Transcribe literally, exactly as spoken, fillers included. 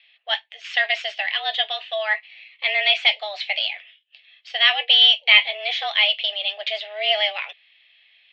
what the services they're eligible for, and then they set goals for the year. So that would be that initial I E P meeting, which is really long.